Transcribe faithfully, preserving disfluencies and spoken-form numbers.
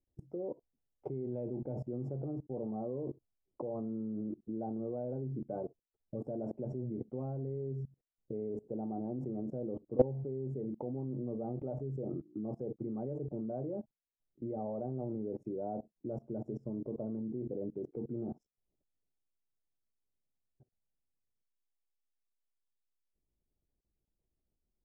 que la educación se ha transformado con la nueva era digital. O sea, las clases virtuales, este, la manera de enseñanza de los profes, el cómo nos dan clases en, no sé, primaria, secundaria, y ahora en la universidad las clases son totalmente diferentes. ¿Qué opinas?